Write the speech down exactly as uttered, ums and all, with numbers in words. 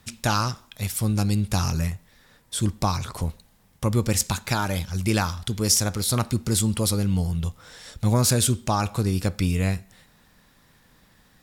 l'umiltà è fondamentale sul palco, proprio per spaccare al di là. Tu puoi essere la persona più presuntuosa del mondo, ma quando sei sul palco devi capire